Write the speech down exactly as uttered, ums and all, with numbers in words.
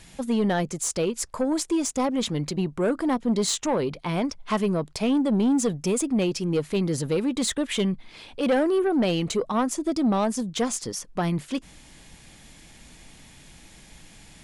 of the United States caused the establishment to be broken up and destroyed, and, having obtained the means of designating the offenders of every description, it only remained to answer the demands of justice by inflicting